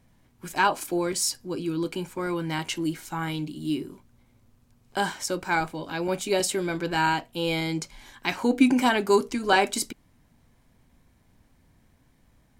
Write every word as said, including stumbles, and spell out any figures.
Without force, what you're looking for will naturally find you. Ugh, so powerful. I want you guys to remember that, and I hope you can kind of go through life just be